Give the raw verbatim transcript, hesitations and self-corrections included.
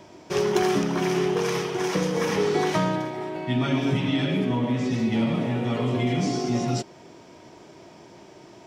In my opinion, Lord is India and God is